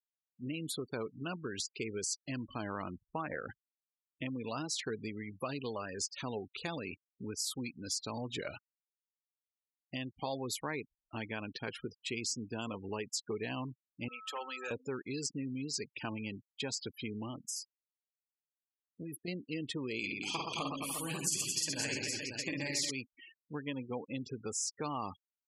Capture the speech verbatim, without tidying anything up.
Names Without Numbers gave us Empire on Fire, and we last heard the revitalized Hello Kelly with Sweet Nostalgia. And Paul was right. I got in touch with Jason Dunn of Lights Go Down, and he told me that there is new music coming in just a few months. We've been into a pop frenzy tonight, and next week we're going to go into the ska